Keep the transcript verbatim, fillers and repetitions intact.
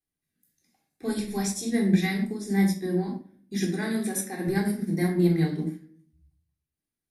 Po ich właściwym brzęku znać było, iż bronią zaskarbionych w dębie miodów.